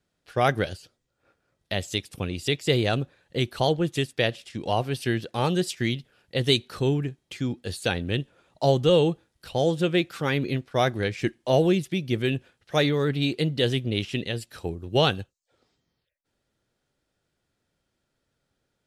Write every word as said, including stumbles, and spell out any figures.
Progress. At six twenty-six a m, a call was dispatched to officers on the street as a Code two assignment, although calls of a crime in progress should always be given priority and designation as Code one.